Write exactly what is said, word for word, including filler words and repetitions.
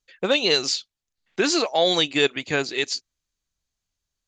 The thing is, this is only good because it's